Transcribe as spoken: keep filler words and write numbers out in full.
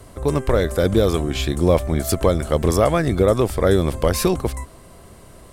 Законопроект, обязывающий глав муниципальных образований, городов, районов, поселков